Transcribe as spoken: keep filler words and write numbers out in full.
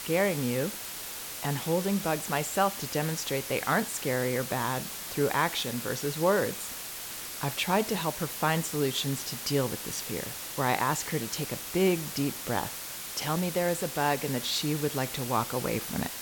scaring you, and holding bugs myself to demonstrate they aren't scary or bad through action versus words. I've tried to help her find solutions to deal with this fear, where I ask her to take a big, deep breath, tell me there is a bug and that she would like to walk away from it.